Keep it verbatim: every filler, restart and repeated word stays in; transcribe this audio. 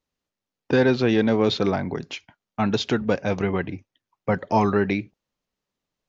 There is a universal language, understood by everybody, but already